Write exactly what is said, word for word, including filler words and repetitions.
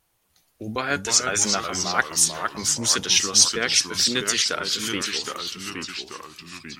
Oberhalb des Eisenacher Markts am Fuße des Schlossbergs befindet sich der alte Friedhof.